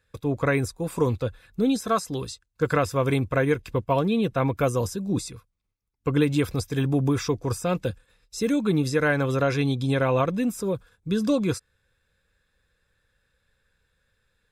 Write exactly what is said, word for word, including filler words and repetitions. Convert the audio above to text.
Украинского фронта, но не срослось. Как раз во время проверки пополнения там оказался Гусев. Поглядев на стрельбу бывшего курсанта, Серега, невзирая на возражения генерала Ордынцева, без долгих